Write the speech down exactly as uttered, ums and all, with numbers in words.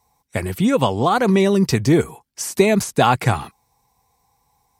And if you have a lot of mailing to do, Stamps dot com